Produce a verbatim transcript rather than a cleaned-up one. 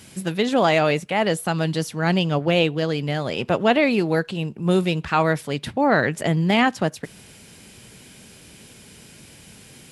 The visual I always get is someone just running away willy-nilly. But what are you working, moving powerfully towards? And that's what's